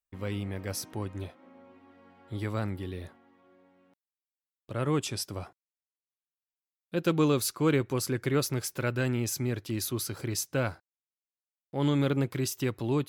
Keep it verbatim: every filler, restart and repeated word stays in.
во имя Господне. Евангелие. Пророчество. Это было вскоре после крестных страданий и смерти Иисуса Христа. Он умер на кресте плотью,